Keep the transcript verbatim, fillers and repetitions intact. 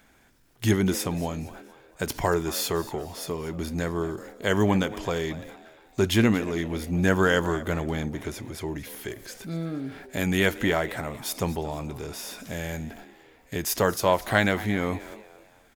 given to someone as part of this circle. So it was never, everyone that played legitimately was never ever going to win because it was already fixed. Mm. And the F B I kind of stumbled onto this, and it starts off kind of, you know,